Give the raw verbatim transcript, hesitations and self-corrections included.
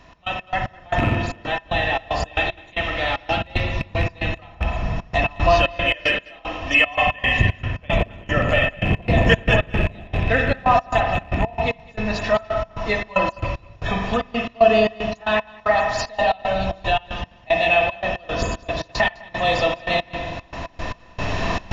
My director, my producer, and I plan out. I'll say, I need a camera guy on Monday, Wednesday, and Friday. And on Monday, so the, the off days, you're a fan. Yeah. There's been lots of times, like roll cages in this truck, it was completely put in, tack, wrap, set up, everything was done. And then I went in with a, a taxi place, I went in,